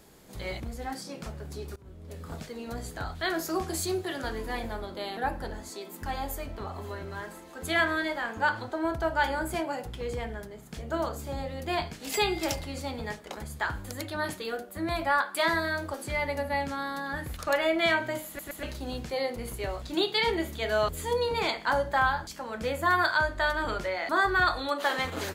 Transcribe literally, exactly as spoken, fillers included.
で珍しい形と思って買ってみました。でもすごくシンプルなデザインなのでブラックだし使いやすいとは思います。こちらのお値段がもともとがよんせんごひゃくきゅうじゅうえんなんですけど、セールでにせんきゅうひゃくきゅうじゅうえんになってました。続きましてよっつめがじゃーん、こちらでございます。これね、私すごい気に入ってるんですよ。気に入ってるんですけど、普通にねアウター、しかもレザーのアウターなのでまあまあ重ためっていう